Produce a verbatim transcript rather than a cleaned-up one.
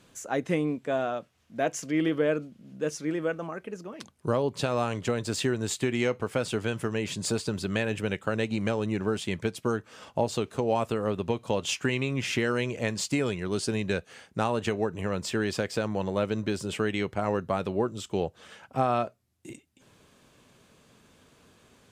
I think uh, that's really where that's really where the market is going. Rahul Telang joins us here in the studio, professor of information systems and management at Carnegie Mellon University in Pittsburgh, also co-author of the book called Streaming, Sharing, and Stealing. You're listening to Knowledge at Wharton here on Sirius X M one eleven, business radio powered by the Wharton School. Uh,